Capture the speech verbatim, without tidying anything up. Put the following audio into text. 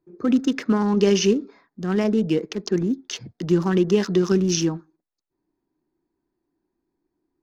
Politiquement engagé dans la Ligue catholique durant les guerres de religion.